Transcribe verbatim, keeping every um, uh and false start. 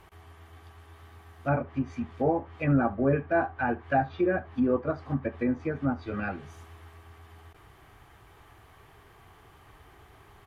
Participó en la Vuelta al Táchira y otras competencias nacionales.